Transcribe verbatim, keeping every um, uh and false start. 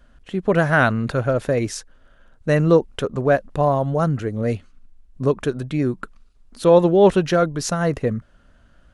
She put a hand to her face, then looked at the wet palm wonderingly, looked at the Duke, saw the water jug beside him.